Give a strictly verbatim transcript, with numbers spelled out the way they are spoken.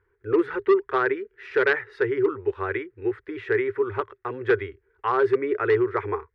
نزہۃ القاری شرح صحیح البخاری مفتی شریف الحق امجدی اعظمی علیہ الرحمہ۔